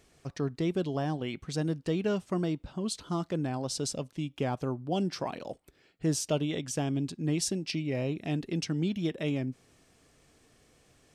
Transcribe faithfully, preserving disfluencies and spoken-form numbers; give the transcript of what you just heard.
Doctor David Lally presented data from a post-hoc analysis of the GATHER one trial. His study examined nascent G A and intermediate A M D